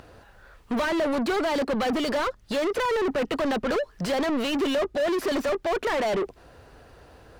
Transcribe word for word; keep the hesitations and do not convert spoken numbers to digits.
వాళ్ల ఉద్యోగాలకు బదులుగా యంత్రాలను పెట్టుకున్నప్పుడు జనం వీధుల్లో పోలీసులతో పోట్లాడారు.